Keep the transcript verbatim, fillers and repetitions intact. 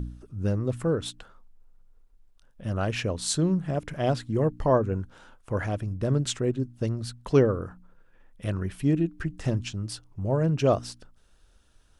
than the first. And I shall soon have to ask your pardon for having demonstrated things clearer, and refuted pretensions more unjust.